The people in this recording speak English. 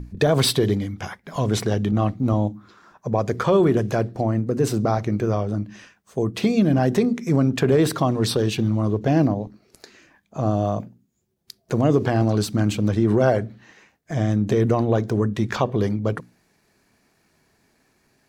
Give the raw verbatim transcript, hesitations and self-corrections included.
devastating impact. Obviously, I did not know about the COVID at that point, but this is back in two thousand fourteen. And I think even today's conversation in one of the panel, uh, the one of the panelists mentioned that he read, and they don't like the word decoupling, but